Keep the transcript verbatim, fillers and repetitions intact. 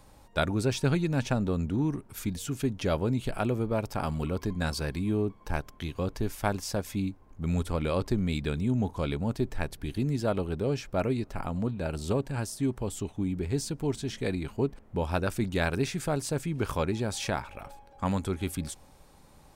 در گذشته‌های نچندان دور، فیلسوف جوانی که علاوه بر تأملات نظری و تدقیقات فلسفی به مطالعات میدانی و مکالمات تطبیقی نیز علاقه داشت، برای تأمل در ذات هستی و پاسخگویی به حس پرسشگری خود با هدف گردشی فلسفی به خارج از شهر رفت. همانطور که فیلسوف